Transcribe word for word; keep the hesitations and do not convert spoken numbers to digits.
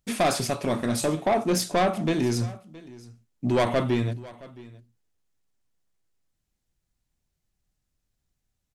fácil essa troca, né? Sobe quatro, desce quatro, beleza. Do A com a B, né?